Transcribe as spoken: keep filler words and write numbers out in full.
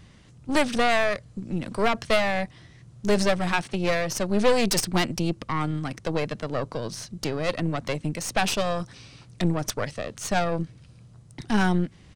lived there, you know, grew up there, lives there for half the year. So we really just went deep on like the way that the locals do it and what they think is special and what's worth it. So um,